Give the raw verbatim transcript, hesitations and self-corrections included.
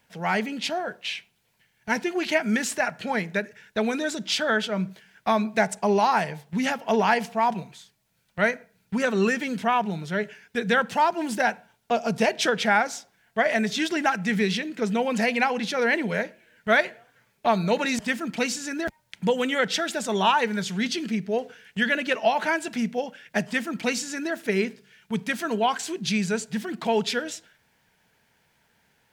thriving church. And I think we can't miss that point, that, that when there's a church um, um, that's alive, we have alive problems, right? We have living problems, right? There are problems that a, a dead church has, right? And it's usually not division because no one's hanging out with each other anyway, right? Um, nobody's different places in there. But when you're a church that's alive and that's reaching people, you're going to get all kinds of people at different places in their faith with different walks with Jesus, different cultures.